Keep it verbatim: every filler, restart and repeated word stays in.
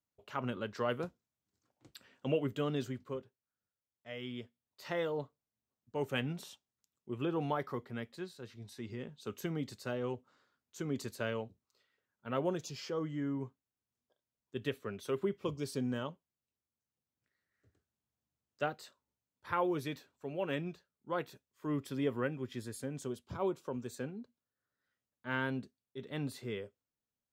cabinet led driver. And what we've done is we've put a tail both ends with little micro connectors, as you can see here. So two meter tail, two meter tail. And I wanted to show you the difference. So if we plug this in now, that powers it from one end right through to the other end, which is this end. So it's powered from this end and it ends here.